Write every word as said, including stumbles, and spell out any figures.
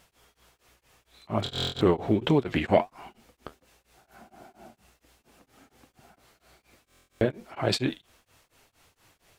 啊，是有弧度的笔画，还是